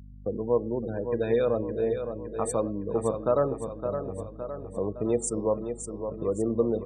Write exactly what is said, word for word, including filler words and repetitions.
فالاوفرلود كده هيقرا ان حصل اوفر كارنت فممكن يفصل برضه يفصل برضه ودي من ضمن